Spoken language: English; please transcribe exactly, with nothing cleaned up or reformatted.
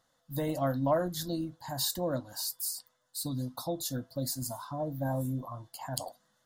They are largely pastoralists, so their culture places a high value on cattle.